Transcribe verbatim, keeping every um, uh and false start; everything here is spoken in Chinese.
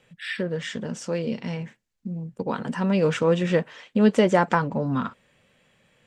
是的，是的，所以哎，嗯，不管了，他们有时候就是因为在家办公嘛。